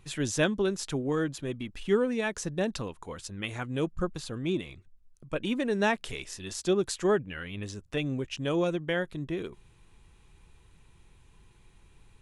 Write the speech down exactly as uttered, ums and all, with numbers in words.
This resemblance to words may be purely accidental, of course, and may have no purpose or meaning, but even in that case, it is still extraordinary and is a thing which no other bear can do.